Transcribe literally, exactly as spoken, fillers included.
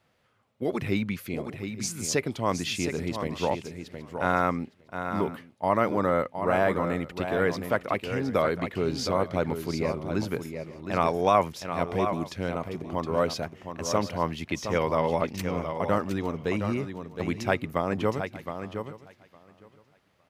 What would he be feeling? Would he be this is the second time this year that he's been dropped. He's been dropped. Um, um, look, I don't want to rag on any particular areas. In fact, I can though because I played my footy out of Elizabeth, and I loved how people would turn up to the Ponderosa, and sometimes you could tell they were like, "I don't really want to be here," and we take advantage of it.